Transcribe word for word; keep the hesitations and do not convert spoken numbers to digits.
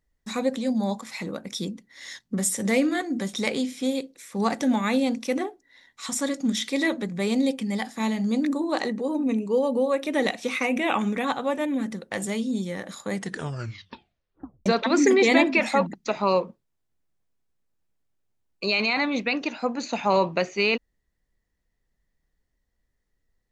صحابك ليهم مواقف حلوة أكيد، بس دايما بتلاقي في في وقت معين كده حصلت مشكلة بتبين لك إن لأ فعلا من جوه قلبهم، من جوه جوه كده لأ في حاجة عمرها أبدا ما هتبقى زي إخواتك أو عيلتك. بالظبط. بصي، مش أحيانا بنكر حب بتحب. الصحاب. يعني انا مش بنكر حب الصحاب، بس هي